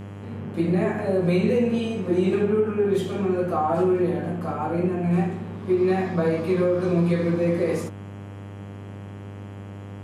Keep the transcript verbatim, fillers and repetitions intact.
പിന്നെ മെയിൻലി എനിക്ക് ഈ വെയിലോട്ടുള്ളൊരു ഇഷ്ടം വന്നത് കാർ വഴിയാണ്. കാറിൽ നിന്ന് അങ്ങനെ പിന്നെ ബൈക്കിലോട്ട് നോക്കിയപ്പോഴത്തേക്ക്